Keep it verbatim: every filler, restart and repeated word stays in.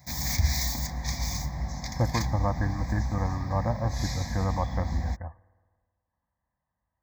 S'ha conservat ell mateix durant una hora en situació de mort cardíaca.